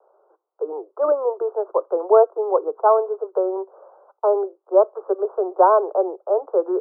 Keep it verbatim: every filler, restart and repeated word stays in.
been doing in business, what's been working, what your challenges have been, and get the submission done and entered